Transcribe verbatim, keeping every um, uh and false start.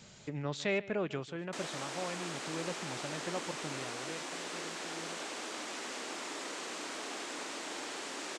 No sé, pero yo soy una persona joven y no tuve lastimosamente la oportunidad de ver cómo fueron todos los